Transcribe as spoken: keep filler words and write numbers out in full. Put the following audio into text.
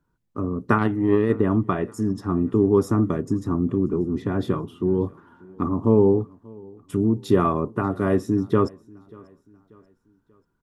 呃，大约两百字长度或三百字长度的武侠小说，然后主角大概是叫